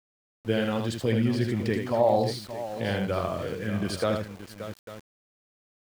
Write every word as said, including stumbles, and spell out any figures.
then I'll just play music and take calls and uh, and discuss.